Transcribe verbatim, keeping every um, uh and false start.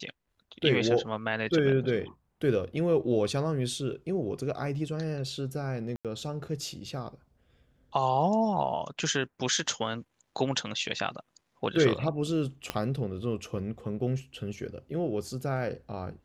因为像什么 management 对对对对的，因为我相当于是因为我这个 I T 专业是在那个商科旗下的。哦，就是不是纯工程学下的，或者对，说，它不是传统的这种纯纯工程学的，因为我是在啊、